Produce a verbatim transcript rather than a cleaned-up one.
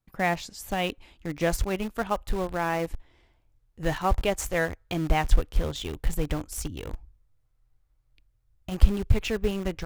crash site. You're just waiting for help to arrive. The help gets there, and that's what kills you because they don't see you. And can you picture being the